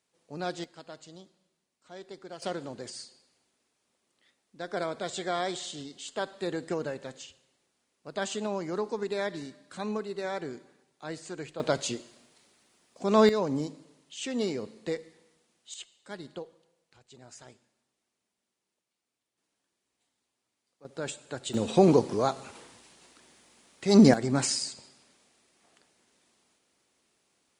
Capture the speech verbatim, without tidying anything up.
同じ形に変えてくださるのです。だから私が愛し慕っている兄弟たち、私の喜びであり冠である愛する人たち、このように主によってしっかりと立ちなさい。私たちの本国は天にあります。